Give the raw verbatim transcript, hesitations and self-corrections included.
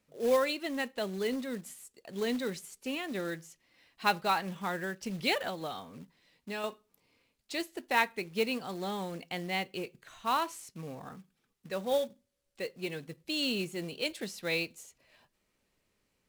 or even that the lenders, lender standards have gotten harder to get a loan. No, just the fact that getting a loan and that it costs more, the whole, the, you know, the fees and the interest rates,